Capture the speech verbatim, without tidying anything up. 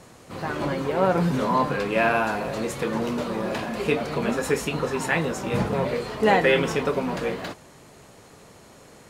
Mayor. No, pero ya en este mundo, ya comencé hace cinco o seis años y es como que claro. Me siento como que